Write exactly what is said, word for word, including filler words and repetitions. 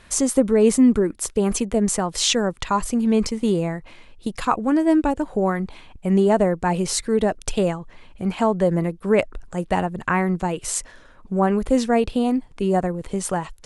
As the brazen brutes fancied themselves sure of tossing him into the air, he caught one of them by the horn and the other by his screwed-up tail, and held them in a grip like that of an iron vice, one with his right hand, the other with his left.